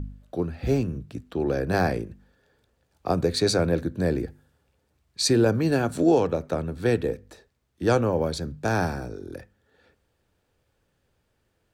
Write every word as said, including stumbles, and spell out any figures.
kun henki tulee näin. Anteeksi, Jesaja neljäkymmentäneljä. Sillä minä vuodatan vedet janovaisen päälle.